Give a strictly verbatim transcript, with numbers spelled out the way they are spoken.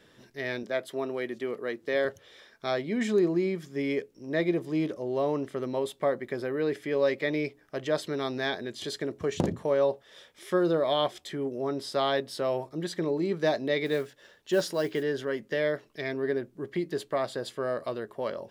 and that's one way to do it right there. I uh, usually leave the negative lead alone for the most part because I really feel like any adjustment on that and it's just going to push the coil further off to one side. So I'm just going to leave that negative just like it is right there, and we're going to repeat this process for our other coil.